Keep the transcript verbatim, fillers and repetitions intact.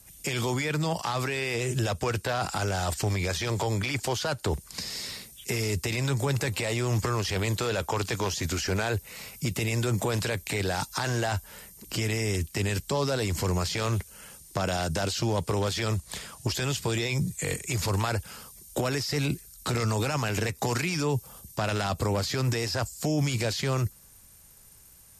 el gobierno abre la puerta a la fumigación con glifosato, eh, teniendo en cuenta que hay un pronunciamiento de la Corte Constitucional y teniendo en cuenta que la ANLA quiere tener toda la información para dar su aprobación. ¿Usted nos podría eh, informar cuál es el cronograma, el recorrido para la aprobación de esa fumigación